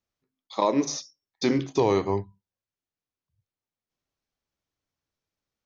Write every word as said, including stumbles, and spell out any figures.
Trans-Zimtsäure